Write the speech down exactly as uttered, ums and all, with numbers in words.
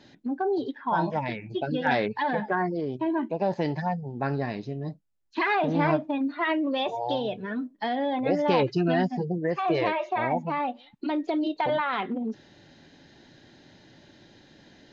มันก็มีอีกของบางใหญ่จุกจิกบางใหญ่เยอะแยะเออใกล้ใช่ป่ะๆใกล้ๆเซ็นทรัลบางใหญ่ใช่ไหมใช่ใช่ใช่ไหมครับเซ็นทรัลเวอ๋อสเกตมั้งเออเวนั่นแหละสเกตใช่ไหมมันจะเซ็นทรัลเวสใช่เกตใช่ใช่อ๋อผมใช่มันจะมีตผม ลาดหนึ่ง